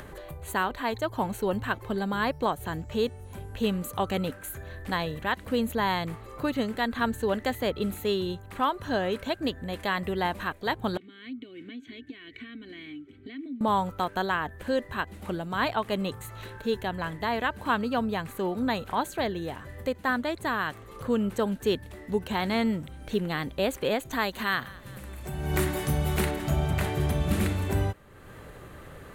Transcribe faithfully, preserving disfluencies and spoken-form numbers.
สาวไทยเจ้าของสวนผักผลไม้ปลอดสารพิษ Pims Organics ในรัฐควีนสแลนด์คุยถึงการทำสวนเกษตรอินทรีย์พร้อมเผยเทคนิคในการดูแลผักและผลไม้โดยไม่ใช้ยาฆ่าแมลงและมุมมองต่อตลาดพืชผักผลไม้ออร์แกนิกส์ที่กำลังได้รับความนิยมอย่างสูงในออสเตรเลียติดตามได้จากคุณจงจิตบุคแคนนทีมงาน เอส บี เอส ไทยค่ะ